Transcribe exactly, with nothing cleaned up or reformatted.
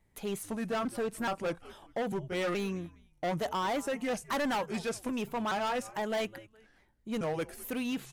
tastefully done, so it's not like overbearing on the eyes, I guess. I don't know, it's just for me, for my eyes, I like, you know, like three,